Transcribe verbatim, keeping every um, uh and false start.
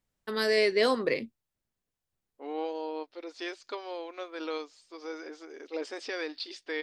llama de, de hombre. Oh, pero sí es como uno de los, o sea, es, es la esencia del chiste.